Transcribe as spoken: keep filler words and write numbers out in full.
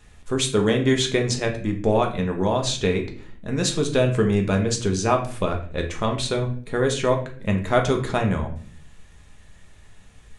First, the reindeer skins had to be bought in a raw state, and this was done for me by Mister Zapfa at Tromsø, Karasjok, and Kautokeino.